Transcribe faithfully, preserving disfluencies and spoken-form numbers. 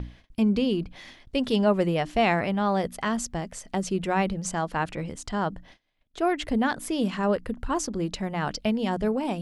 Indeed, thinking over the affair in all its aspects as he dried himself after his tub, George could not see how it could possibly turn out any other way.